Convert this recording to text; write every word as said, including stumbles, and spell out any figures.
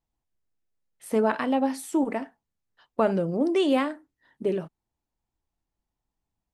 se va a la basura cuando en un día de los